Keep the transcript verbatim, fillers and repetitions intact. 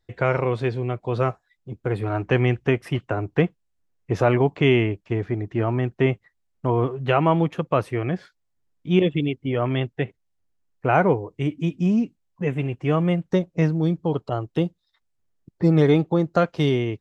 carros es una cosa impresionantemente excitante. Es algo que, que definitivamente nos llama mucho pasiones y definitivamente, claro, y, y, y definitivamente es muy importante tener en cuenta que